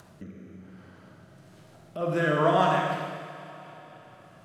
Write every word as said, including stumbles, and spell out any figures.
of the Aaronic